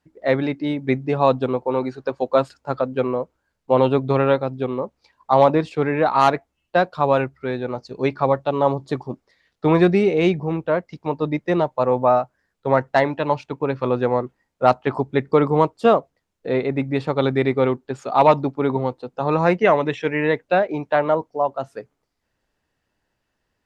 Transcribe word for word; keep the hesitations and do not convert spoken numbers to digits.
Ability বৃদ্ধি হওয়ার জন্য, কোনো কিছুতে ফোকাস থাকার জন্য, মনোযোগ ধরে রাখার জন্য আমাদের শরীরে আরেকটা খাবারের প্রয়োজন আছে। ওই খাবারটার নাম হচ্ছে ঘুম। তুমি যদি এই ঘুমটা ঠিক মতো দিতে না পারো বা তোমার টাইমটা নষ্ট করে ফেলো, যেমন রাত্রে খুব লেট করে ঘুমাচ্ছ, এ- এদিক দিয়ে সকালে দেরি করে উঠতেছো, আবার দুপুরে ঘুমাচ্ছ, তাহলে হয় কি আমাদের শরীরে একটা ইন্টারনাল ক্লক আছে।